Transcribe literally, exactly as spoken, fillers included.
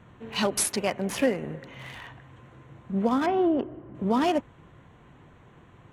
helps to get them through. Why, why the